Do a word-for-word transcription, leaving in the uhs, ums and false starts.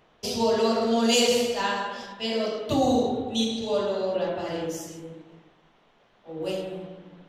Su olor molesta, pero tú ni tu olor aparece. O bueno,